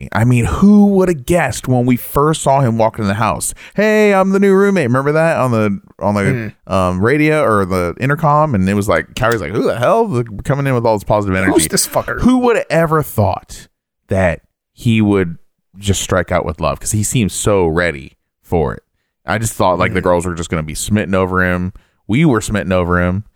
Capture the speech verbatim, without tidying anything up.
I mean, who would have guessed when we first saw him walking in the house? Hey, I'm the new roommate. Remember that on the on the mm. um, radio or the intercom? And it was like, Cowie's like, who the hell? They're coming in with all this positive energy. Who's this fucker? Who would have ever thought that he would just strike out with love? Because he seems so ready for it. I just thought like mm. the girls were just going to be smitten over him. We were smitten over him.